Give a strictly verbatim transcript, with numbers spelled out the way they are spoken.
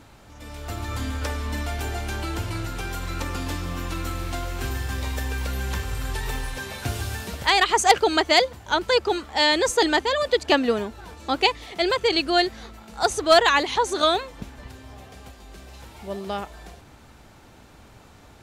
أنا راح أسألكم مثل، أنطيكم نص المثل وأنتم تكملونه، أوكي؟ المثل يقول اصبر على الحصغم. والله